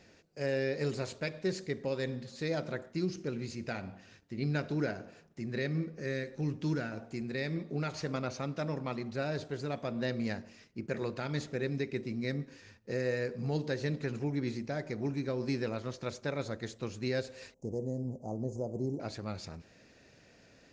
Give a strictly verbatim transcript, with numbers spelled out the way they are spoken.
eh, els aspectes que poden ser atractius pel visitant. Tenim natura, tindrem eh, cultura, tindrem una Setmana Santa normalitzada després de la pandèmia i, per tant, esperem de que tinguem eh, molta gent que ens vulgui visitar, que vulgui gaudir de les nostres terres aquests dies que venen al mes d'abril a Setmana Santa.